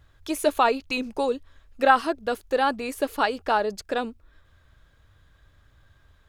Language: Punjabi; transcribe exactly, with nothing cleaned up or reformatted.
ਕੀ ਸਫ਼ਾਈ ਟੀਮ ਕੋਲ ਗ੍ਰਾਹਕ ਦਫ਼ਤਰਾਂ ਦੇ ਸਫ਼ਾਈ ਕਾਰਜਕ੍ਰਮ